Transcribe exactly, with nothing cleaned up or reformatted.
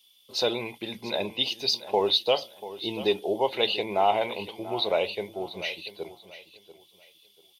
Wurzeln bilden ein dichtes Polster in den oberflächennahen und humusreichen Bodenschichten.